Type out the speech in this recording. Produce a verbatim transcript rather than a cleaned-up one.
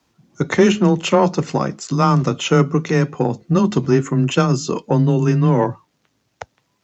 Occasional charter flights land at Sherbrooke Airport, notably from Jazz or Nolinor.